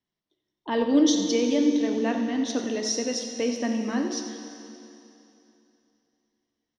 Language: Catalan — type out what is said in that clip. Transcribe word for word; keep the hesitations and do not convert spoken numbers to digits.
Alguns jeien regularment sobre les seves pells d'animals.